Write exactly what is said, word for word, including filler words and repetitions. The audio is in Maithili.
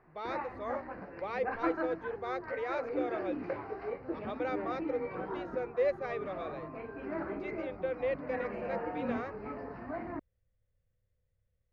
बाद सँ वाईफाई सँ जुड़बाक प्रयास कऽ रहल छी। हमरा मात्र त्रुटि संदेश आबि रहल अछि। उचित इंटरनेट कनेक्शनक बिना